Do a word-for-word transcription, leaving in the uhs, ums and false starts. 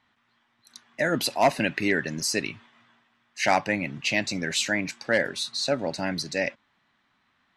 Arabs often appeared in the city, shopping and chanting their strange prayers several times a day.